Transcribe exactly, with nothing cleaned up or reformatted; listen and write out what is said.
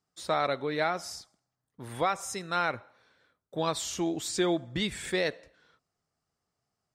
Saara, Goiás, vacinar com a su, o seu Bifet